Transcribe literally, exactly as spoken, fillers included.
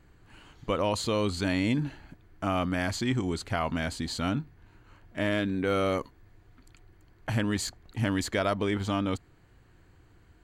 but also Zane uh, Massey, who was Cal Massey's son, and uh, Henry Henry Scott, I believe, is on those.